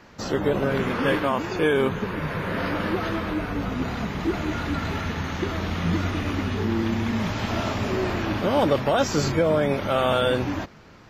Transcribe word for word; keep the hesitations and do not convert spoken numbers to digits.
They're getting ready to take off too. Oh, the bus is going on.